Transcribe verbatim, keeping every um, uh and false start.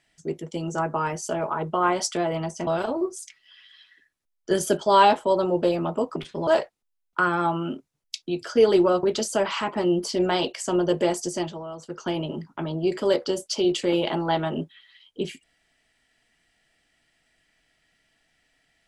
with the things I buy. So I buy Australian essential oils. The supplier for them will be in my book. Um, you clearly, well, we just so happen to make some of the best essential oils for cleaning. I mean, eucalyptus, tea tree, and lemon. If